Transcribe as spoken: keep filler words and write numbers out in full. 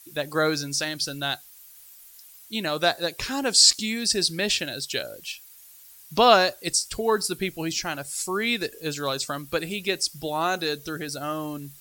that grows in Samson that, you know, that, that kind of skews his mission as judge. But it's towards the people he's trying to free the Israelites from, but he gets blinded through his own